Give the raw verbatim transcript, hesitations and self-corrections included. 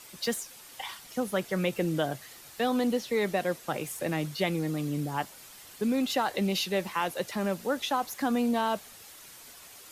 it just feels like you're making the film industry a better place, and I genuinely mean that. The Moonshot Initiative has a ton of workshops coming up.